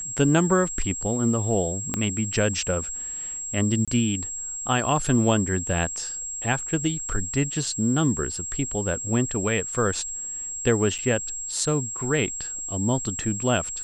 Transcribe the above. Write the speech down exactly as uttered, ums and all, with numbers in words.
The number of people in the whole may be judged of, and indeed, I often wondered that, after the prodigious numbers of people that went away at first, there was yet so great a multitude left,